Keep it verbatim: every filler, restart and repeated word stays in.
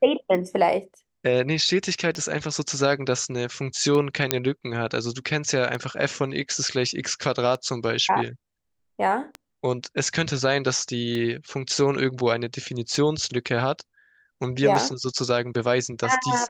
Statements vielleicht. Äh, nee, Stetigkeit ist einfach sozusagen, dass eine Funktion keine Lücken hat. Also du kennst ja einfach f von x ist gleich x Quadrat zum Ja. Beispiel. Ja. Und es könnte sein, dass die Funktion irgendwo eine Definitionslücke hat und wir Ja. müssen sozusagen beweisen, dass Ah, dies